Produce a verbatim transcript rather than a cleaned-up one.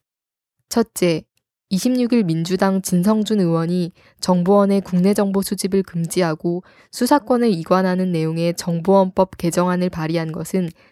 첫째, 이십육 일 민주당 진성준 의원이 정보원의 국내 정보 수집을 금지하고 수사권을 이관하는 내용의 정보원법 개정안을 발의한 것은